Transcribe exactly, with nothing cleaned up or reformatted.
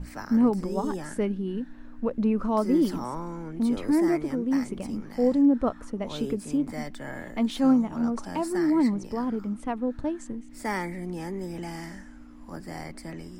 "No blots," said he. "What do you call these?" And he turned over the leaves again, holding the book so that she could see them, and showing that almost every one was blotted in several places.